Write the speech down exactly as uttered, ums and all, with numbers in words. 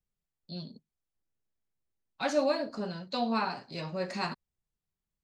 嗯，而且我也可能动画也会看。